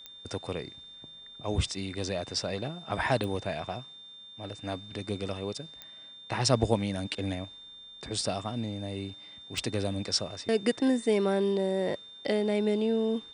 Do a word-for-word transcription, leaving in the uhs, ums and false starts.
ተኮረይ አውሽጢ ገዛያ ተሳኢላ አብ ሓደ ቦታ ያኻ ማለት ናብ ደገ ገለ ኸይወፀ ተሓሳብ ኾሚና አንቀልናዮ ትሕስታ አኻ ናይ ውሽጢ ገዛ መንቀሳቀሲ ግጥም ዜማን ናይ መንዩ